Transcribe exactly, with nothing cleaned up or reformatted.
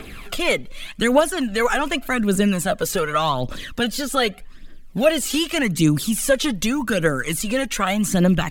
kid. There wasn't, there. I don't think Fred was in this episode at all, but it's just like, what is he going to do? He's such a do-gooder. Is he going to try and send him back